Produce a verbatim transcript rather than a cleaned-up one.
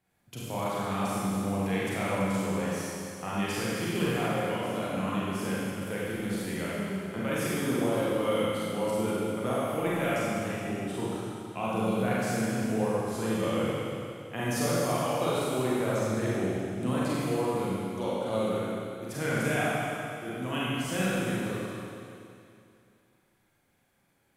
to fight and ask them for more detail on this release. Um, yes, they particularly had got to that ninety percent effectiveness figure. And basically the way it worked was that about forty thousand people took either the vaccine or a placebo. And so far, of those forty thousand people, ninety-four of them got COVID. It turns out that ninety percent of the people